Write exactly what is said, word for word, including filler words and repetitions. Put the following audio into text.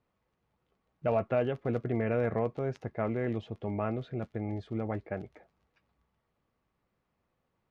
La batalla fue la primera derrota destacable de los otomanos en la península balcánica.